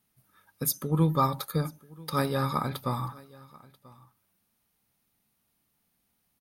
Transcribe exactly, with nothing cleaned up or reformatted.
als Bodo Wartke drei Jahre alt war.